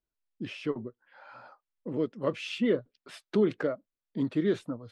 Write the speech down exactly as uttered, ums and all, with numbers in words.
Еще бы. Вот вообще столько интересного,